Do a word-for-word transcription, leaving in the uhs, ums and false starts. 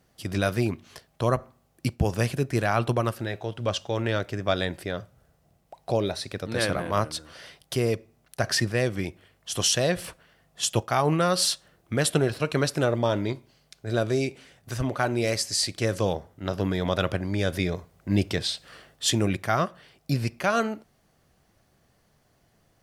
Και δηλαδή τώρα υποδέχεται τη Ρεάλ, τον Παναθηναϊκό, την Μπασκόνια και τη Βαλένθια. Κόλαση και τα ναι, τέσσερα ναι, μάτς. Ναι, ναι. Και ταξιδεύει στο ΣΕΦ, στο Κάουνας, μέσα στον Ερυθρό και μέσα στην Αρμάνι. Δηλαδή δεν θα μου κάνει αίσθηση και εδώ να δούμε η ομάδα να παίρνει μία-δύο νίκες συνολικά. Ειδικά αν